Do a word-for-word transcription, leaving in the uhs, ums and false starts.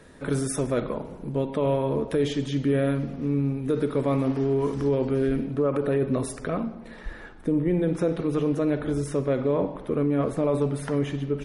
kryzysowego, bo to tej siedzibie dedykowana byłoby, byłaby ta jednostka. W tym Gminnym Centrum Zarządzania Kryzysowego, które miało, znalazłoby swoją siedzibę